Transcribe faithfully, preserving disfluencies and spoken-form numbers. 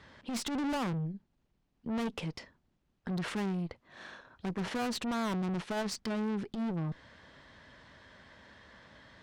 He stood alone, naked and afraid, like the first man on the first day of evil.